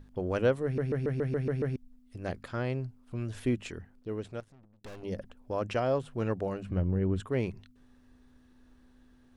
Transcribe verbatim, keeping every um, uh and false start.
But whatever he, he, he, he in that kind from the future, there was nothing to be done yet, while Giles Winterbourne's memory was green.